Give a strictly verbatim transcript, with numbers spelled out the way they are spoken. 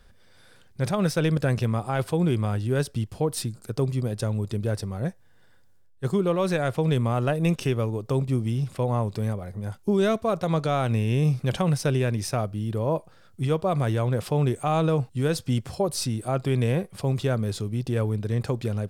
twenty twenty-four မတိုင်ခင်မှာ iPhone တွေမှာ U S B port စီအသုံးပြုမဲ့အကြောင်းကိုတင်ပြချင်ပါတယ်ယခုလောလောဆယ် iPhone တွေမှာ Lightning cable ကိုအသုံးပြုပြီးဖုန်းအားကိုသွင်းရပါတယ်ခင်ဗျာဥရောပသမဂ္ဂကနေ twenty twenty-four ကနေစပြီးတော့ဥရောပမှာရောင်းတဲ့ဖုန်းတွေအားလုံး U S B port စီအားသွင်းတဲ့ဖုန်းဖြစ်ရမယ်ဆိုပြီးတရားဝင်သတင်းထုတ်ပြန်လိုက်